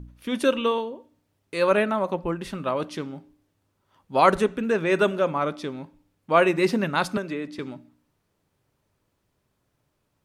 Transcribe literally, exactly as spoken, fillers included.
ఫ్యూచర్లో ఎవరైనా ఒక పొలిటీషియన్ రావచ్చేమో, వాడు చెప్పిందే వేదంగా మారొచ్చేమో, వాడి దేశాన్ని నాశనం చేయొచ్చేమో.